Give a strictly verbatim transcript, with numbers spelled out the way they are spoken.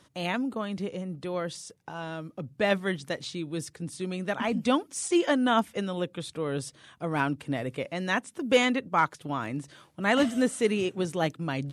am going to endorse um, a beverage that she was consuming that I don't see enough in the liquor stores around Connecticut, and that's the Bandit boxed wines. When I lived in the city, it was like my